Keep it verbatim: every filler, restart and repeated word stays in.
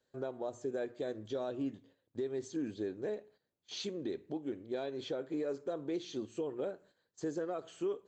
bahsederken cahil demesi üzerine şimdi bugün yani şarkıyı yazdıktan beş yıl sonra Sezen Aksu